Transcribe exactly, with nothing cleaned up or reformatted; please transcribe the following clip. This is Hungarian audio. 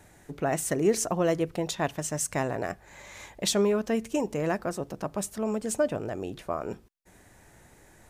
dupla S-szel írsz, ahol egyébként serfeszesz kellene. És amióta itt kint élek, azóta tapasztalom, hogy ez nagyon nem így van.